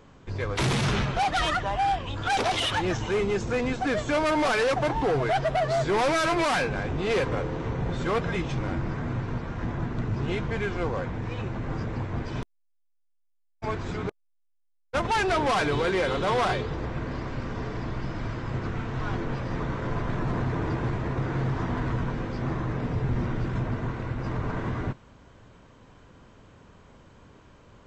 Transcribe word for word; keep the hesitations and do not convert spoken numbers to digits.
Не ссы, не ссы, не ссы, все нормально, я портовый. Все нормально, не это. Все отлично. Не переживай. Вот сюда. Давай навалю, Валера, давай.